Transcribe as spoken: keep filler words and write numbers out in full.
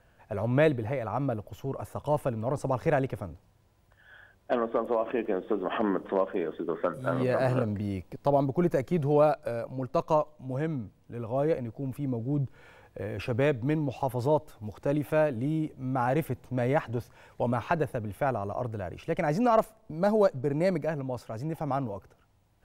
العمال بالهيئة العامة لقصور الثقافة اللي منورنا. صباح الخير عليك يا فندم. اهلا وسهلا. صباح الخير يا استاذ محمد. صباح الخير يا استاذ وسام. يا اهلا بيك. طبعا بكل تاكيد هو ملتقى مهم للغايه ان يكون فيه موجود شباب من محافظات مختلفه لمعرفه ما يحدث وما حدث بالفعل على ارض العريش، لكن عايزين نعرف ما هو برنامج اهل مصر، عايزين نفهم عنه اكتر.